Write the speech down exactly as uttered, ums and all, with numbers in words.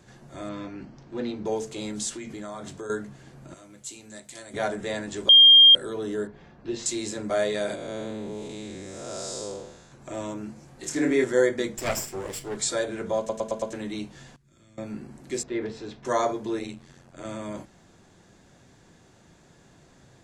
um, winning both games, sweeping Augsburg, um, a team that kind of got advantage of earlier this season by uh, um, it's going to be a very big test for us. We're excited about the opportunity. Um, Gustavus is probably uh,